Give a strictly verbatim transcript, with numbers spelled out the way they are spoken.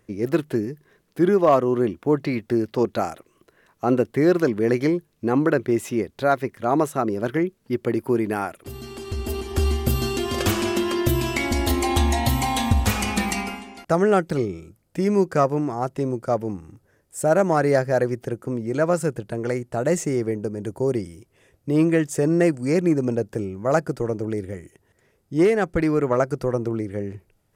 எதிர்த்து திருவாரூரில் போட்டியிட்டு தோற்றார். அந்த தேர்தல் வேளையில் நம்மிடம் பேசிய டிராபிக் ராமசாமி அவர்கள் இப்படி கூறினார். தமிழ்நாட்டில் திமுகவும் அதிமுகவும் சரமாரியாக அறிவித்திருக்கும் இலவச திட்டங்களை தடை செய்ய வேண்டும் என்று கோரி நீங்கள் சென்னை உயர்நீதிமன்றத்தில் வழக்கு தொடர்ந்துள்ளீர்கள். ஏன் அப்படி ஒரு வழக்கு தொடர்ந்துள்ளீர்கள்?